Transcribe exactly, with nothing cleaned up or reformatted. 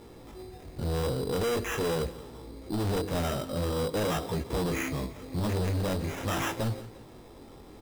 reč uzeta olako i površno može izgraditi svašta,